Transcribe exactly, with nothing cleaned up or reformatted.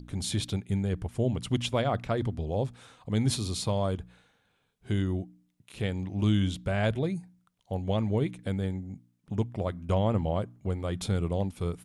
consistent in their performance, which they are capable of. I mean, this is a side who can lose badly on one week and then look like dynamite when they turn it on for